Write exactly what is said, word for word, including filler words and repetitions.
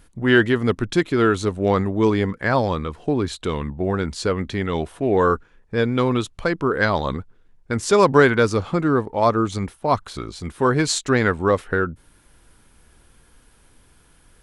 We are given the particulars of one William Allen of Holystone, born in seventeen oh four and known as Piper Allen, and celebrated as a hunter of otters and foxes, and for his strain of rough-haired